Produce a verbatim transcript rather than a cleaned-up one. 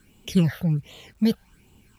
Kirchen mit